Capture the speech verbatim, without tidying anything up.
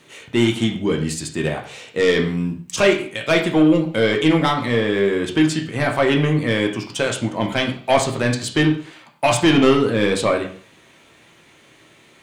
Det er ikke helt urealistisk, det der. Øhm, tre rigtig gode, øh, endnu en gang øh, spiltip her fra Elming, øh, du skulle tage smut omkring, også for Danske Spil, og spille med, øh, så er det